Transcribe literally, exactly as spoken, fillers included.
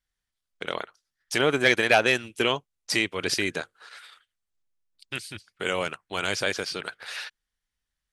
Pero bueno. Si no, lo tendría que tener adentro. Sí, pobrecita. Pero bueno, bueno, esa, esa es una.